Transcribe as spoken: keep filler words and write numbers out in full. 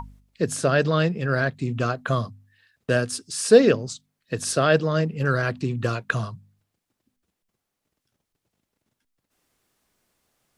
at sideline interactive dot com. That's sales at sideline interactive dot com.